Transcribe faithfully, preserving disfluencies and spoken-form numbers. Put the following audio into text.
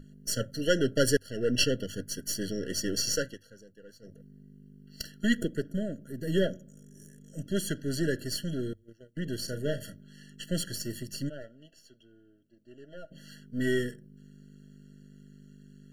ça pourrait ne pas être un one-shot, en fait, cette saison. Et c'est aussi ça qui est très intéressant, quoi. Oui, complètement. Et d'ailleurs, on peut se poser la question de, aujourd'hui de savoir... Enfin, je pense que c'est effectivement un mix de, de, d'éléments. Mais